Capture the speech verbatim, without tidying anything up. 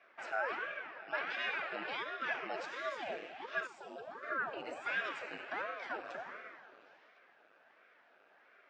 Time? My path can be that much easier unless someone warned me to say it to be uncomfortable.